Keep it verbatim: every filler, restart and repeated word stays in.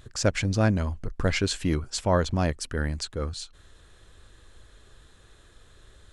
Exceptions I know, but precious few as far as my experience goes.